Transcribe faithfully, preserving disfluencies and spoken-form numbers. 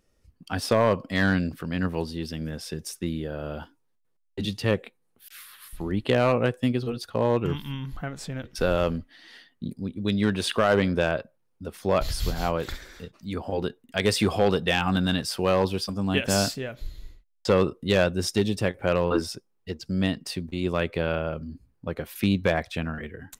I saw Aaron from Intervals using this. It's the uh, Digitech Freakout, I think is what it's called. Or, Mm-mm, haven't seen it. It's, um, when you're describing that, the flux, how it, it, you hold it, I guess you hold it down and then it swells or something like yes, that. Yeah. So yeah, this Digitech pedal is, it's meant to be like a, like a feedback generator.